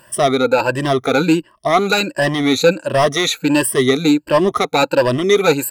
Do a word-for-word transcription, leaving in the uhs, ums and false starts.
ಸಾವಿರದ ಹದಿನಾಲ್ಕರಲ್ಲಿ online animation Rajesh ಫಿನೆಸ್ಸೆಯಲ್ಲಿ ಪ್ರಮುಖ ಪಾತ್ರವನ್ನು ನಿರ್ವಹಿಸಿದರು.